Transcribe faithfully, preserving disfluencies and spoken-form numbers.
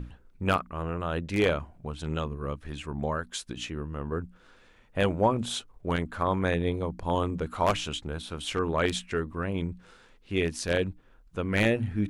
Not on an idea was another of his remarks that she remembered, and once, when commenting upon the cautiousness of Sir Leicester Grane, he had said, "The man who